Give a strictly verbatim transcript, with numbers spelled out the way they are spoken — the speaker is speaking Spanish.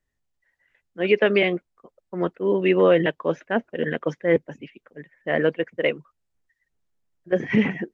No, yo también, co- como tú, vivo en la costa, pero en la costa del Pacífico, o sea, al otro extremo. Entonces,